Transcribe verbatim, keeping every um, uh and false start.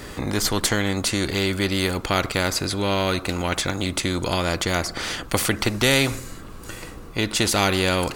This will turn into a video podcast as well. You can watch it on YouTube, all that jazz. But for today, it's just audio,